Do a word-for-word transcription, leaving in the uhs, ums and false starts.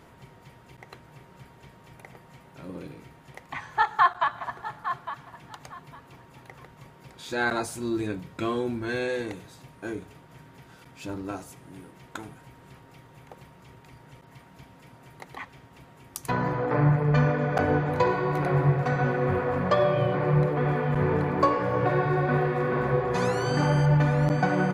Shout out to Selena Gomez. Hey, shout out to Selena Gomez.